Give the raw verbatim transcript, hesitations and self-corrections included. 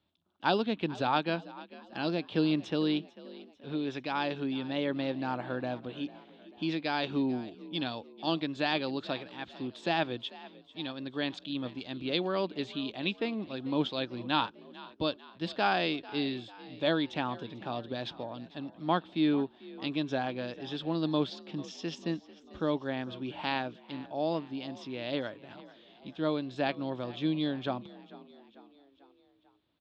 I look at Gonzaga, and I look at Killian Tilly, who is a guy who you may or may have not heard of, but he he's a guy who, you know, on Gonzaga looks like an absolute savage. You know, in the grand scheme of the N B A world, is he anything? Like, most likely not. But this guy is very talented in college basketball, and, and Mark Few and Gonzaga is just one of the most consistent programs we have in all of the N C double A right now. You throw in Zach Norvell Junior and Jean